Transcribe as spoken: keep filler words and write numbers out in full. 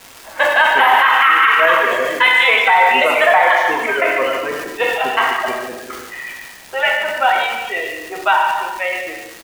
So let's talk about YouTube, your back, your faces.